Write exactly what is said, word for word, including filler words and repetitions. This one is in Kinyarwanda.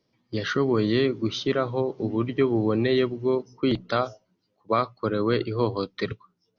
yashoboye gushyiraho uburyo buboneye bwo kwita ku bakorewe ihohoterwa